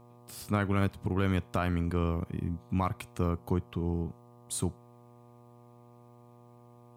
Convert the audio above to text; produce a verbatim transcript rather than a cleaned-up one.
най-големите проблеми е тайминга и маркета, който се